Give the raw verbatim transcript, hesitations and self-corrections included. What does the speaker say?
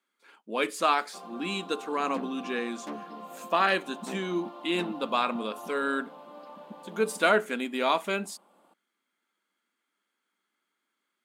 White Sox lead the Toronto Blue Jays five to two in the bottom of the third. It's a good start, Finney. The offense